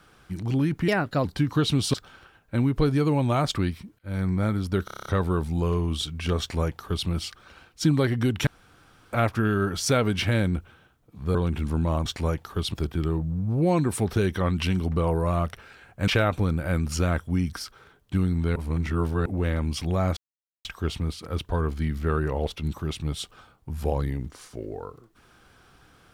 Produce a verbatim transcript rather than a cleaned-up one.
little E P. Yeah, called Two Christmases. And we played the other one last week, and that is their cover of Lowe's Just Like Christmas. Seemed like a good ca- after Savage Hen, the Burlington, Vermont, Just Like Christmas, that did a wonderful take on Jingle Bell Rock, and Chaplin and Zach Weeks doing their Avenger of Wham's Last Christmas as part of the Very Alston Christmas Volume four.